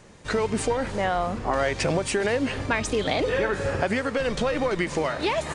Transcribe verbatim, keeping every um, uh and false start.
Curl before? No. All right, and what's your name? Marcy Lynn. You ever, have you ever been in Playboy before? Yes.